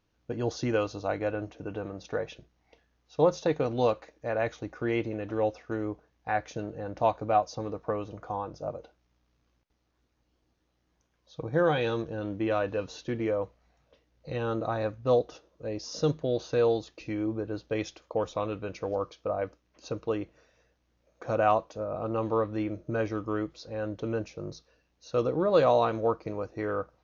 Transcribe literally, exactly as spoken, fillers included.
but you'll see those as I get into the demonstration. So let's take a look at actually creating a drill through action and talk about some of the pros and cons of it. So here I am in B I Dev Studio, and I have built a simple sales cube. It is based, of course, on AdventureWorks, but I've simply cut out uh, a number of the measure groups and dimensions, so that really all I'm working with here